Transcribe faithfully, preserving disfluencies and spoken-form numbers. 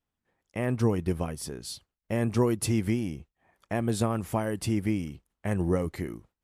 Android devices, Android T V, Amazon Fire T V, and Roku.